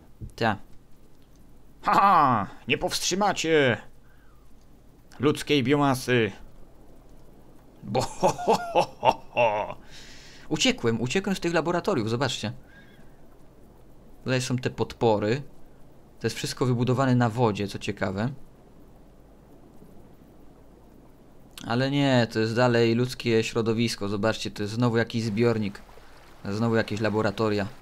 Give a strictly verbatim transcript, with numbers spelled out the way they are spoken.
Tak. Haha! Nie powstrzymacie ludzkiej biomasy. Bo ho, ho, ho, ho, ho. Uciekłem, uciekłem z tych laboratoriów, zobaczcie. Tutaj są te podpory. To jest wszystko wybudowane na wodzie, co ciekawe. Ale nie, to jest dalej ludzkie środowisko. Zobaczcie, to jest znowu jakiś zbiornik. Znowu jakieś laboratoria.